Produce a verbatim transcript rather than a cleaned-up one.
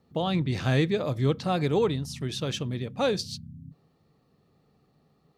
buying behavior of your target audience through social media posts,